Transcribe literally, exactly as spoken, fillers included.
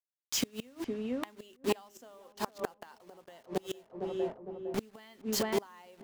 to you. To you. And we, we also talked about that a little bit. We we we went we went live